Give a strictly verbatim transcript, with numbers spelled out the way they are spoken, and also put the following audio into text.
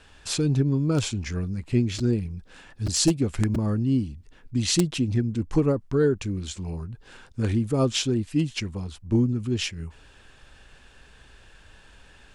Send him a messenger in the king's name, and seek of him our need, beseeching him to put up prayer to his lord, that he vouchsafe each of us boon of issue.